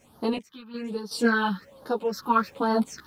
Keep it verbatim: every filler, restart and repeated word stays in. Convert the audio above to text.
And it's giving this uh, couple of squash plants